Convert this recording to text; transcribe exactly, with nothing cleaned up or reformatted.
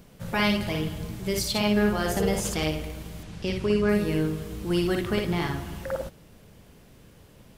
Frankly, this chamber was a mistake. If we were you, we would quit now.